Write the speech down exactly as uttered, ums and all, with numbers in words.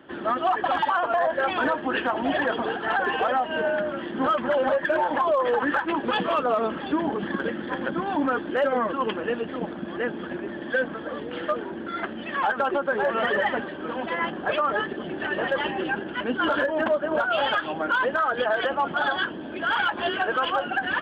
Non, c'est pas ça. Ah non, faut le faire monter. Voilà. Tourne, tourne, lève, tourne, lève, tourne, lève, lève. Attends, attends, attends. Attends. Mais si, c'est bon, c'est bon. Mais non, lève en bas. Lève en bas.